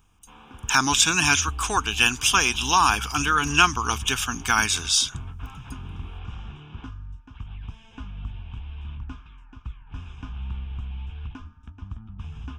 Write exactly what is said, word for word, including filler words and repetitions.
Hamilton has recorded and played live under a number of different guises.